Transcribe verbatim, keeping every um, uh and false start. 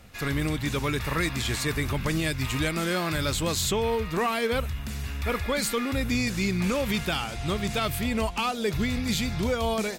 Tre minuti dopo le tredici siete in compagnia di Giuliano Leone e la sua Soul Driver per questo lunedì di novità, novità fino alle quindici, due ore